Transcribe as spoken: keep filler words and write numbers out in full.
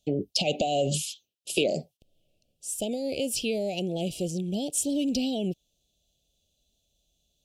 type of fear. Summer is here and life is not slowing down.